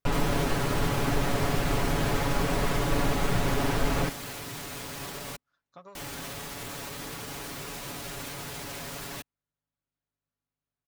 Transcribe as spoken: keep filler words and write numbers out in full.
刚刚。